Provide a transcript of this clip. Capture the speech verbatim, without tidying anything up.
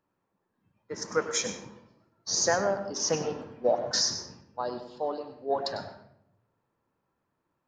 Description: Sarah is singing "Walks" while falling water.